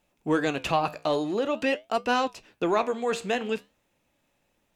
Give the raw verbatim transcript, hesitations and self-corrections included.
We're going to talk a little bit about the Robert Morris Men with